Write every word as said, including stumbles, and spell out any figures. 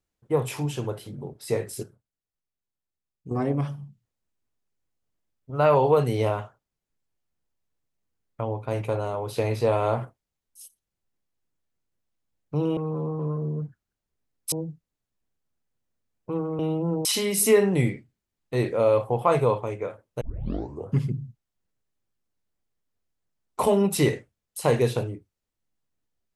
要出什么题目？下一次来吧。来，我问你呀、让我看一看啊，我想一下啊。嗯嗯，七仙女，诶，呃，我换一个，我换一个，空姐，猜一个成语。